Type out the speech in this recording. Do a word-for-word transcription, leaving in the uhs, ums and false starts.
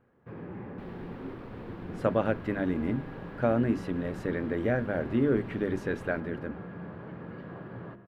Sabahattin Ali'nin Kaan'ı isimli eserinde yer verdiği öyküleri seslendirdim.